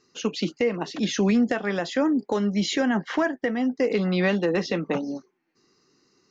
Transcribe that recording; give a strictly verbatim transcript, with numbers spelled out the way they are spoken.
subsistemas y su interrelación condicionan fuertemente el nivel de desempeño.